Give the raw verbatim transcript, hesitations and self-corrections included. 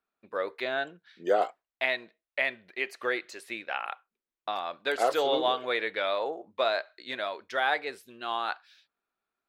broken. Yeah. And and it's great to see that. Um, there's Absolutely. still a long way to go, but, you know, drag is not